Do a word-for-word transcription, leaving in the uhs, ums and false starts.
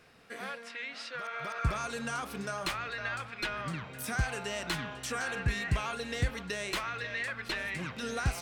My t-shirt. Ballin' out for now. Ballin' out for now. Tired of that. Trying to be ballin' every day. Ballin' every day. The lights